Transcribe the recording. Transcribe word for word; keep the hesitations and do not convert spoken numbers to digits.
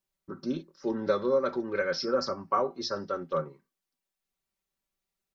Fortí, fundador de la Congregació de Sant Pau i Sant Antoni.